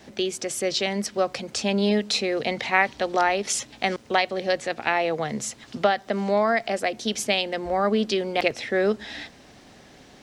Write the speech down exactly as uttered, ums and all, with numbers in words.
These decisions will continue to impact the lives and livelihoods of Iowans. But the more, as I keep saying, the more we do get through,